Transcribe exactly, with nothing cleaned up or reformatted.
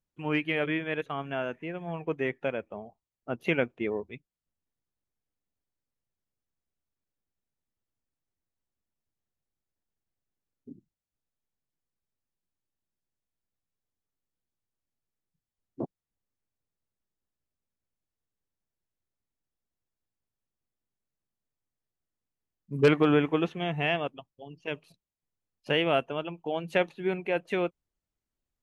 Movie की अभी भी मेरे सामने आ जाती है तो मैं उनको देखता रहता हूँ। अच्छी लगती है वो भी। बिल्कुल बिल्कुल, उसमें है मतलब कॉन्सेप्ट। सही बात है, मतलब कॉन्सेप्ट्स भी उनके अच्छे होते